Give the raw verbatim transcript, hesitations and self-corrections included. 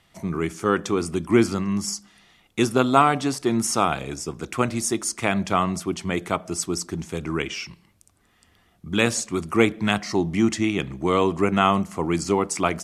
referred to as the Grisons, is the largest in size of the twenty-six cantons which make up the Swiss Confederation. Blessed with great natural beauty and world-renowned for resorts like